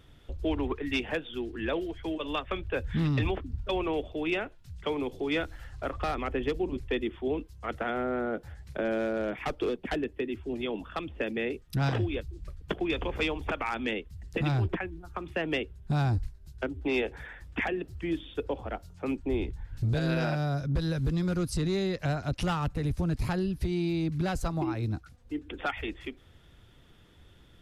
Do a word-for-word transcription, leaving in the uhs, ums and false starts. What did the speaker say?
نقولوا اللي هزوا اللوح والله فهمت. المفروض كونه خويا كونه خويا رقى معناتها جابوا له التليفون معناتها أه حطوا تحل التليفون يوم خمسة ماي. آه. خويا خويا توفى يوم سبعة ماي. التليفون آه. تحل خمسة ماي. آه. فهمتني تحل بيس اخرى فهمتني بال آه بال بالنيميرو سيري آه طلع التليفون تحل في بلاصه معينه. صحيح في